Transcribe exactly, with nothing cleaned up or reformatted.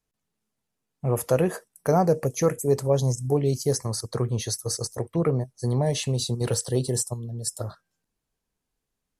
Во-вторых, Канада подчеркивает важность более тесного сотрудничества со структурами, занимающимися миростроительством на местах.